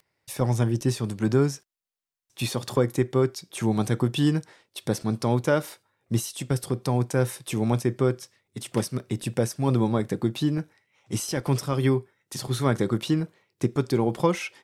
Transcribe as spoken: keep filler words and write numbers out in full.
différents invités sur Double Dose. Tu sors trop avec tes potes, tu vois moins ta copine, tu passes moins de temps au taf. Mais si tu passes trop de temps au taf, tu vois moins tes potes et tu passes, et tu passes moins de moments avec ta copine. Et si, à contrario, t'es trop souvent avec ta copine, tes potes te le reprochent